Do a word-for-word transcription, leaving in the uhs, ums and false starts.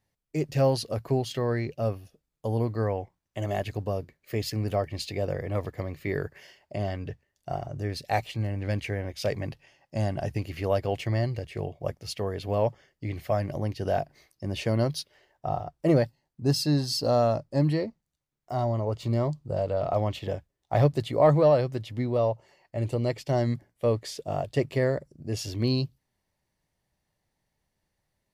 It tells a cool story of a little girl and a magical bug facing the darkness together and overcoming fear. And uh, there's action and adventure and excitement. And I think if you like Ultraman, that you'll like the story as well. You can find a link to that in the show notes. Uh, anyway, this is uh, M J. I want to let you know that uh, I want you to, I hope that you are well. I hope that you be well. And until next time, folks, uh, take care. This is me.